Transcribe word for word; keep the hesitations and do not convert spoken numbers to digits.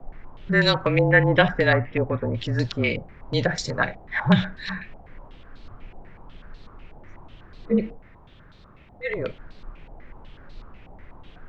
で、なんかみんなに出してないっていうことに気づき、に出してない。出るよ。